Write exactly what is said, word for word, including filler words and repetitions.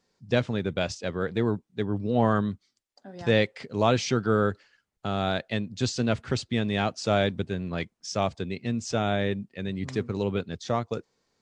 definitely the best ever. They were, they were warm, oh, yeah. thick, a lot of sugar, uh, and just enough crispy on the outside, but then like soft on the inside. And then you mm. dip it a little bit in the chocolate